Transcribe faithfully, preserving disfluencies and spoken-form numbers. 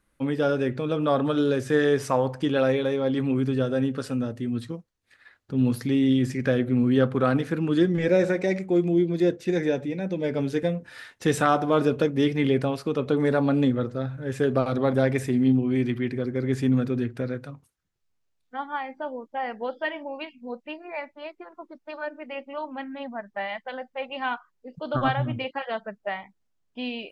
कम ही ज़्यादा देखता हूँ, मतलब नॉर्मल ऐसे साउथ की लड़ाई लड़ाई वाली मूवी तो ज़्यादा नहीं पसंद आती मुझको। तो मोस्टली इसी टाइप की मूवी या पुरानी, फिर मुझे मेरा ऐसा क्या है कि कोई मूवी मुझे अच्छी लग जाती है ना, तो मैं कम से कम छः सात बार जब तक देख नहीं लेता हूँ उसको, तब तक मेरा मन नहीं भरता। ऐसे बार बार जाके सेम ही मूवी रिपीट कर करके सीन में तो देखता रहता हूँ। हाँ हाँ, ऐसा होता है। बहुत सारी मूवीज होती ही ऐसी है कि उनको कितनी बार भी देख लो मन नहीं भरता है, ऐसा लगता है कि हाँ इसको हाँ दोबारा भी हाँ। देखा जा सकता है। कि